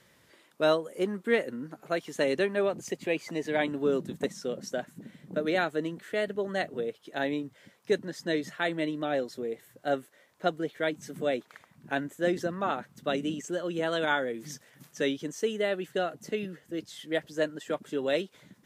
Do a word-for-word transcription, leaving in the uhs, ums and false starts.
Well, in Britain, like I say, I don't know what the situation is around the world with this sort of stuff, but we have an incredible network, I mean, goodness knows how many miles worth, of public rights of way, and those are marked by these little yellow arrows. So you can see there we've got two which represent the Shropshire Way,